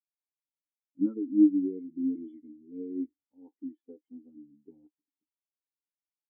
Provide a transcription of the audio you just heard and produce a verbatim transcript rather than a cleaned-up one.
Another easy way to do it is you can lay all three sections on your desk